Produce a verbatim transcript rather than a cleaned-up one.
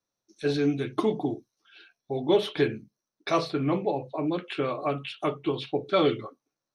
as in the Cuckoo, Rogozkin cast a number of amateur actors for Paragon.